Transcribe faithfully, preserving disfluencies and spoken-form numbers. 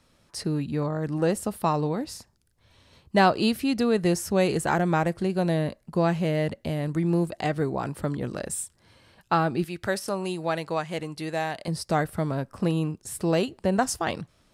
to your list of followers. Now, if you do it this way, it's automatically going to go ahead and remove everyone from your list. Um, if you personally want to go ahead and do that and start from a clean slate, then that's fine.